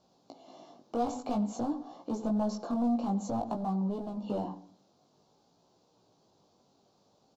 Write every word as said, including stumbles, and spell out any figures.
Breast cancer is the most common cancer among women here.